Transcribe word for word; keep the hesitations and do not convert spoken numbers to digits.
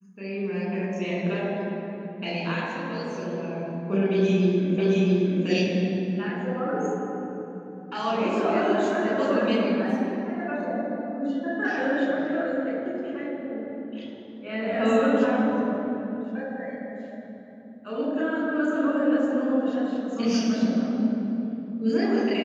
زي ما كانت يعني طلعت يعني عكسه خالص ولا كله بيجي بيجي سليم؟ العكس خالص. اه بص يعني هو انا مش فاكره باخد هو منك اكيد مثلا. في حاجه بشعه. مش انا مش فاكره بس اكيد في حاجه كده. يعني اصل اه انا مش عارفه بصراحه، مش فاكره يعني. او ممكن انا اكون مثلا بوهم نفسي ان هو ما فشلش بس هو كان فشل، فاهمه. وزي ما قلت